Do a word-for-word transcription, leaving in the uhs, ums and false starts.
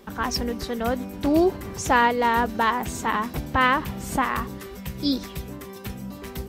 Kasunod-sunod, tu, sala, basa, pa, sa, i.